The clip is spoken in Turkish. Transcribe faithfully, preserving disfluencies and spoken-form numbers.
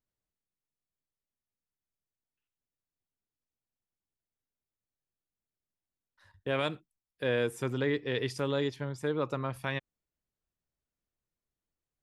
Ya ben e, sözele, e, eşit ağırlığa geçmemin sebebi zaten ben fen